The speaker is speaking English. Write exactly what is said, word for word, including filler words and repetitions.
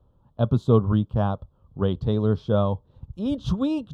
episode recap, Ray Taylor Show. Each week,